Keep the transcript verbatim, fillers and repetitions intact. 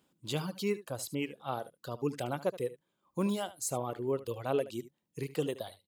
ᱡᱟᱦᱟᱝᱜᱤᱨ ᱠᱟᱥᱢᱤᱨ ᱟᱨ ᱠᱟᱵᱩᱞ ᱫᱟᱬᱟ ᱠᱟᱛᱮᱫ ᱩᱱᱤᱭᱟᱜ ᱥᱟᱣᱟᱨ ᱨᱩᱣᱟᱹᱲ ᱫᱚᱦᱲᱟ ᱞᱟᱹᱜᱤᱫ ᱨᱤᱠᱟᱹ ᱞᱮᱫᱟᱭ ᱾